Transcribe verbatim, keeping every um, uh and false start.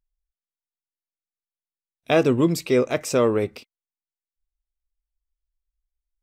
Add a room scale X R rig.